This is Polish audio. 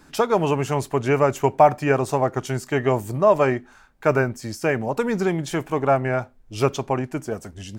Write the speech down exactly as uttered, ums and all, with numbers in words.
Czego możemy się spodziewać po partii Jarosława Kaczyńskiego w nowej kadencji Sejmu? O tym między innymi dzisiaj w programie Rzecz o Polityce. Jacek Nizin.